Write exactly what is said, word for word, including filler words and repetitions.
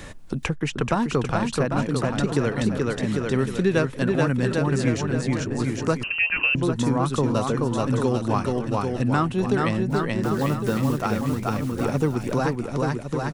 The Turkish tobacco pipes had nothing particular in them. They were fitted up and ornamented as usual, with black of Morocco leather and gold wire, and mounted at their end, one of them with ivory, the other with black, black, black.